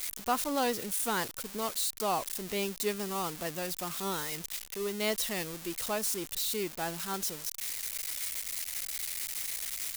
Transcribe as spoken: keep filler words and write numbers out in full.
The buffaloes in front could not stop from being driven on by those behind, who in their turn would be closely pursued by the hunters.